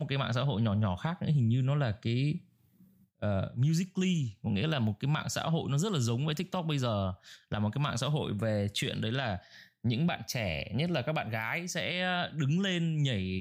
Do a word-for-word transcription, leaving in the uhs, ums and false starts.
một cái mạng xã hội nhỏ nhỏ khác nữa, hình như nó là cái uh, Musical.ly, có nghĩa là một cái mạng xã hội nó rất là giống với TikTok bây giờ, là một cái mạng xã hội về chuyện đấy là những bạn trẻ, nhất là các bạn gái sẽ đứng lên nhảy